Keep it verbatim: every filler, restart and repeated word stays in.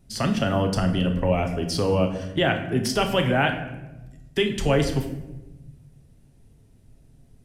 sunshine all the time being a pro athlete. So uh, yeah, it's stuff like that. Think twice before